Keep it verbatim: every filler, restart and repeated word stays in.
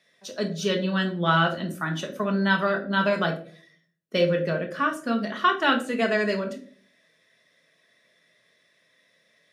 a genuine love and friendship for one another. another. Like, they would go to Costco and get hot dogs together. They went to